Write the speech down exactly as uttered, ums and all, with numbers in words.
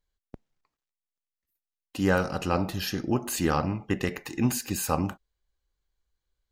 Der Atlantische Ozean bedeckt insgesamt